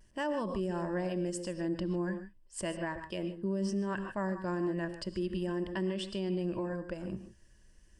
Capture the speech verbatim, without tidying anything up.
"That will be all right, Mister Ventimore," said Rapkin, who was not far gone enough to be beyond understanding or obeying.